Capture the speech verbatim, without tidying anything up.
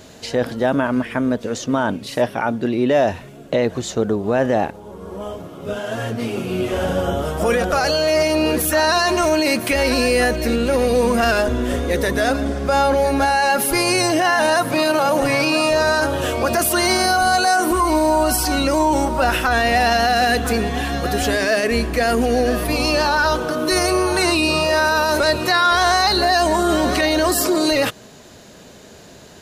sheekh jaamac maxamed cusmaan sheekh cabdulilaah ee ku soo dhowaada. خلق الإنسان لكي يتلوها يتدبر ما فيها بروية وتصير له أسلوب حياة وتشاركه في عقد النية فتعالوا كي نصلح